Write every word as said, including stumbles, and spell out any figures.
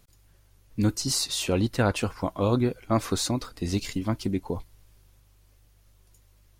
Notice sur littérature point org, l'infocentre des écrivains québécois.